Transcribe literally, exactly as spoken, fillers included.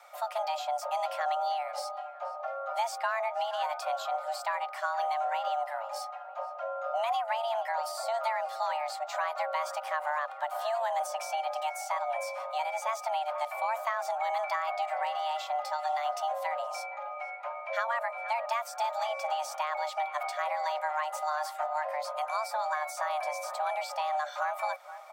conditions in the coming years. This garnered media attention, who started calling them radium girls. Many radium girls sued their employers, who tried their best to cover up, but few women succeeded to get settlements, yet it is estimated that four thousand women died due to radiation till the nineteen thirties. However, their deaths did lead to the establishment of tighter labor rights laws for workers, and also allowed scientists to understand the harmful